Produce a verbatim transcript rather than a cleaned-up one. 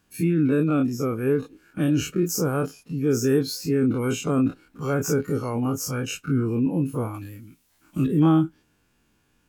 vielen Ländern dieser Welt eine Spitze hat, die wir selbst hier in Deutschland bereits seit geraumer Zeit spüren und wahrnehmen. Und immer